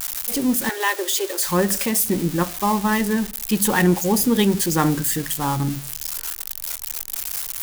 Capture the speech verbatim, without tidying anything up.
Die Befestigungsanlage besteht aus Holzkästen in Blockbauweise, die zu einem großen Ring zusammengefügt waren.